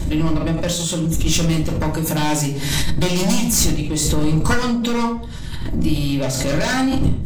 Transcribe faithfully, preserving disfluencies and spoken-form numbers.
abbiamo perso semplicemente poche frasi dell'inizio di questo incontro di Vasco Errani.